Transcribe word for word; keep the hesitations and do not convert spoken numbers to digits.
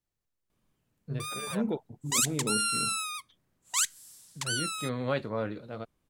で、それで、韓国の何が美味しいの？ユッケもうまいとこあるよ。だから、